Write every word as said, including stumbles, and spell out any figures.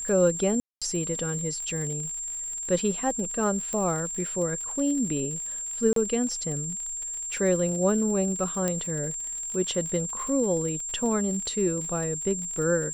Echo again proceeded on his journey, but he hadn't gone far before a queen bee flew against him, trailing one wing behind her, which had been cruelly torn in two by a big bird.